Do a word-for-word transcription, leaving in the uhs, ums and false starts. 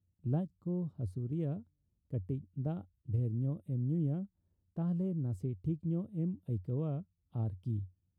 ᱞᱟᱡ ᱠᱚ ᱦᱟᱹᱥᱩ ᱨᱮᱭᱟᱜ ᱠᱟᱹᱴᱤᱡ ᱫᱟᱜ ᱰᱷᱮᱨ ᱧᱚᱜ ᱮᱢ ᱧᱩᱭᱟ ᱛᱟᱦᱞᱮ ᱱᱟᱥᱮ ᱴᱷᱤᱠ ᱧᱚᱜ ᱮᱢ ᱟᱹᱭᱠᱟᱹᱣᱟ ᱟᱨᱠᱤ᱾